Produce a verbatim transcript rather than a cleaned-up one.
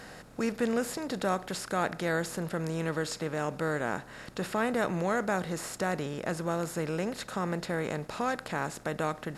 We've been listening to Doctor Scott Garrison from the University of Alberta. To find out more about his study, as well as a linked commentary and podcast by Doctor